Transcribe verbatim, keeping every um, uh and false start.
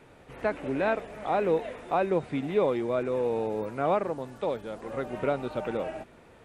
espectacular a lo, a lo Filioi o a lo Navarro Montoya recuperando esa pelota.